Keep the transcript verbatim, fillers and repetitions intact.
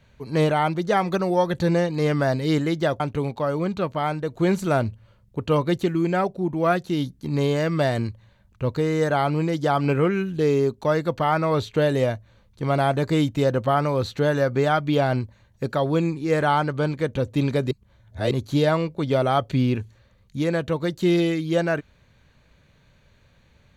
ne ran bi jam kan wogtene ne man Elijah antung ko winter pande Queensland kutoke ci luna kudwa ci ne man to ke ranu ne jam ne rul de ko ke pano Australia ci manade ke ite de pano Australia be abian e ka win Iran ben ke tatin ga di ai ni kiang ku jala pir yena to ke ci yena